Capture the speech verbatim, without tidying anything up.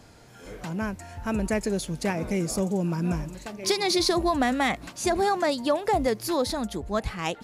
好，那他们在这个暑假也可以收获满满，真的是收获满满。小朋友们勇敢地坐上主播台，